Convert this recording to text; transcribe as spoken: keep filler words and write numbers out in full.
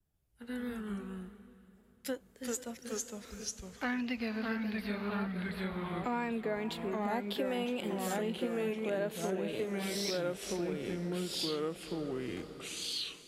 No, no, no, no. This stuff, this stuff, this stuff. I'm together, I'm together, I'm together. I'm going to be vacuuming and sleeping with glitter for weeks. Glitter for weeks. Glitter for weeks.